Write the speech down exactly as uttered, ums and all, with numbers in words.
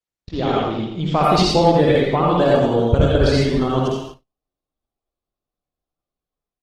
fiabili. Infatti si può vedere che quando devono rompere, per esempio una